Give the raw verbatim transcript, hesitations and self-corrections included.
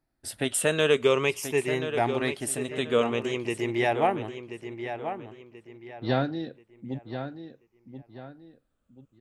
Peki senin öyle görmek istediğin, ben burayı kesinlikle görmeliyim dediğin bir yer var mı? Yani bu